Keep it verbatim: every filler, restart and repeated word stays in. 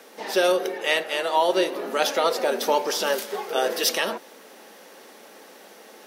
So, and, and all the restaurants got a twelve percent uh, discount.